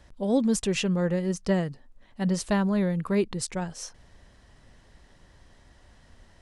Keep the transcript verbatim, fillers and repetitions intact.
Old Mister Shimerda is dead, and his family are in great distress.